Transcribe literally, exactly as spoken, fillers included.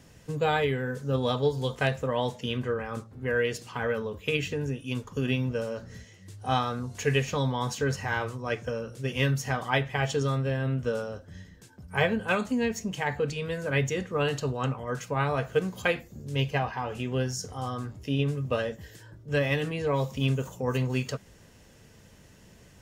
guy, your the levels look like they're all themed around various pirate locations, including the um, traditional monsters have like the the imps have eye patches on them. The I haven't I don't think I've seen Cacodemons, and I did run into one Archvile. I couldn't quite make out how he was um, themed, but the enemies are all themed accordingly to